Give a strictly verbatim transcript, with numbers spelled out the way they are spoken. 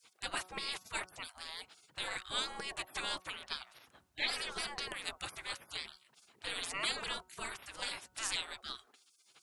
But with me, fortunately, there are only the two alternatives, either London or the Bucharest City. There is no middle course of life desirable.